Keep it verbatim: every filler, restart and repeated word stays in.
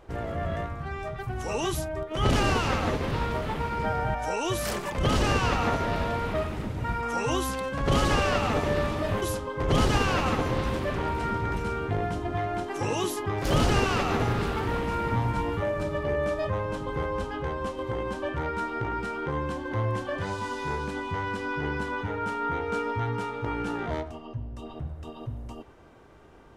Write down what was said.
Force Runner! Force Runner! Force Runner! Force Runner!